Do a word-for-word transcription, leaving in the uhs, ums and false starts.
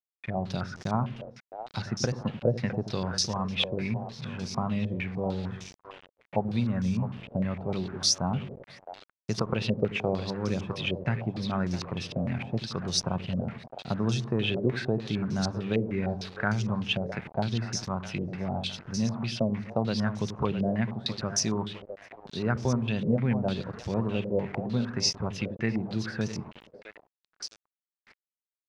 Ďalšia otázka. Asi presne, presne tieto slova myšli, že Pán Ježiš bol obvinený a neotvoril ústa. Je to presne to, čo hovoria všetci, že takí by mali byť kresťania, všetko dostratené. A dôležité je, že Duch Svätý nás vedie v každom čase, v každej situácii zvlášť. Dnes by som chcel dať nejakú odpoveď na nejakú situáciu. Ja poviem, že nebudem dať odpoveď, lebo keď budem v tej situácii, vtedy Duch Svätý